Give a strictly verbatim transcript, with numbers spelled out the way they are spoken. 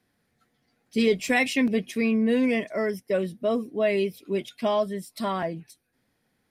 The attraction between Moon and Earth goes both ways, which causes tides.